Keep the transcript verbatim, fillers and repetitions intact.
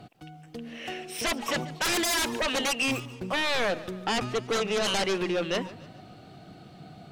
सबसे पहले आपको मिलेगी और आपसे कोई भी हमारी वीडियो में